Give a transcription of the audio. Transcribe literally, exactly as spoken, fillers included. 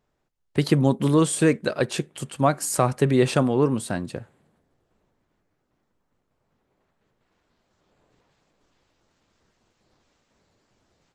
Peki mutluluğu sürekli açık tutmak sahte bir yaşam olur mu sence?